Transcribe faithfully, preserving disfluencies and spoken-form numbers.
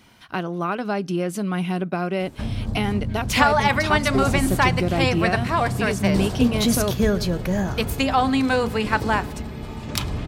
I had a lot of ideas in my head about it, and that's tell why everyone to move inside the cave where the power source is. Making it just so killed your girl. It's the only move we have left.